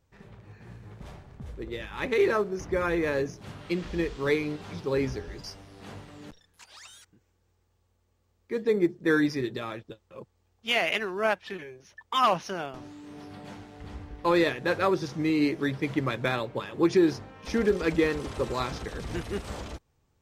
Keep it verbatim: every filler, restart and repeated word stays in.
But yeah, I hate how this guy has infinite ranged lasers. Good thing it, they're easy to dodge, though. Yeah, interruptions. Awesome! Oh yeah, that, that was just me rethinking my battle plan, which is shoot him again with the blaster.